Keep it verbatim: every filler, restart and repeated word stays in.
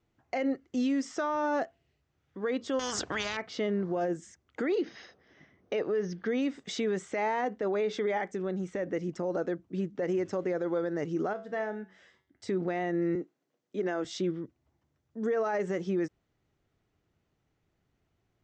And you saw Rachel's reaction was grief. It was grief. She was sad. The way she reacted when he said that he told other he, that he had told the other women that he loved them, to when, you know, she realized that he was